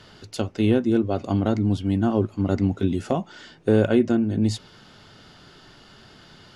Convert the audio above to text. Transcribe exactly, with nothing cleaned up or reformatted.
التغطية ديال بعض الأمراض المزمنة أو الأمراض المكلفة. أيضا نسبة